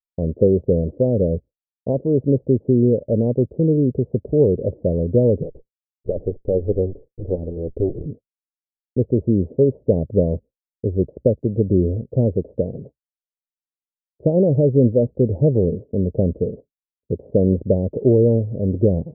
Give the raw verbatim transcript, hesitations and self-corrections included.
On Thursday and Friday, offers Mister Xi an opportunity to support a fellow delegate, Russia's President Vladimir Putin. Mister Xi's first stop, though, is expected to be Kazakhstan. China has invested heavily in the country. It sends back oil and gas.